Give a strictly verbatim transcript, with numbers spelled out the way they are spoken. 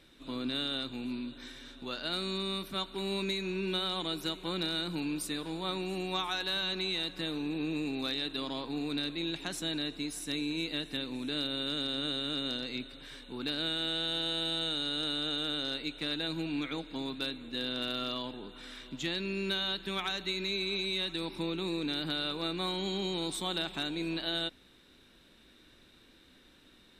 وأنفقوا مما رزقناهم سرا وعلانية ويدرؤون بالحسنة السيئة أولئك أولئك لهم عقبى الدار جنات عدن يدخلونها ومن صلح من آبائهم